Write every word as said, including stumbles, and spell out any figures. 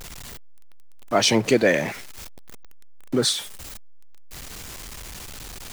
عشان كده يعني. بس